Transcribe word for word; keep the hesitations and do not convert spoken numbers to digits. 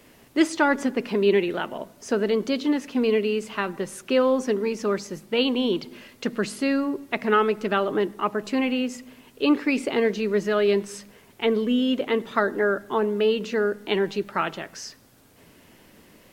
This starts at the community level so that Indigenous communities have the skills and resources they need to pursue economic development opportunities, increase energy resilience, and lead and partner on major energy projects.